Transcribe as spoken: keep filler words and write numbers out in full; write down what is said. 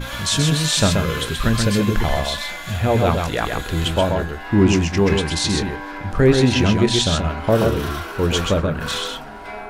As soon as the sun rose, the prince entered the palace and held out the apple to his father, who was rejoiced to see it, and praised his youngest son heartily for his cleverness.